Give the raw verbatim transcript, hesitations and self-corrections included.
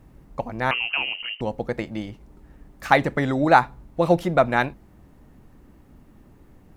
ก่อนหน้าตัวปกติดีใครจะไปรู้ล่ะว่าเขาคิดแบบนั้น